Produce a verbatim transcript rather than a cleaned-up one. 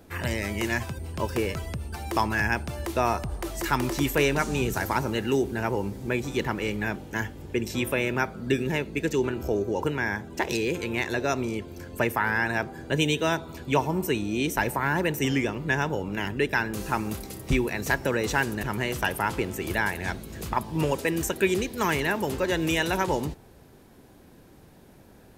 อะไรอย่างนี้นะโอเคต่อมาครับก็ทำคีย์เฟรมครับนี่สายฟ้าสำเร็จรูปนะครับผมไม่ขี้เกียจทำเองนะครับนะเป็นคีย์เฟรมครับดึงให้ปิกาจูมันโผล่หัวขึ้นมาจ้าเอ๋อย่างเงี้ยแล้วก็มีไฟฟ้านะครับแล้วทีนี้ก็ย้อมสีสายฟ้าให้เป็นสีเหลืองนะครับผมนะด้วยการทำ hue and saturation นะทำให้สายฟ้าเปลี่ยนสีได้นะครับปรับโหมดเป็นสกรีนนิดหน่อยนะครับผมก็จะเนียนแล้วครับผม